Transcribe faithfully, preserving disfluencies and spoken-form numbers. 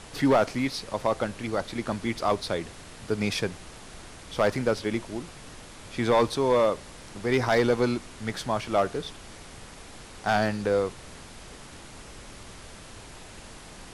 few athletes of our country who actually competes outside the nation. So I think that's really cool. She's also a very high level mixed martial artist, and uh,